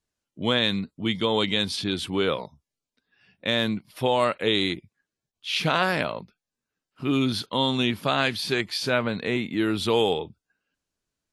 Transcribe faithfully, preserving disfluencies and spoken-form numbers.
when we go against his will. And for a child who's only five, six, seven, eight years old,